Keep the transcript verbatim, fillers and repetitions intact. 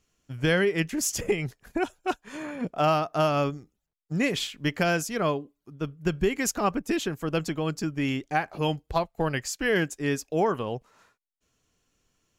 very interesting uh, um, niche, because, you know, the, the biggest competition for them to go into the at-home popcorn experience is Orville.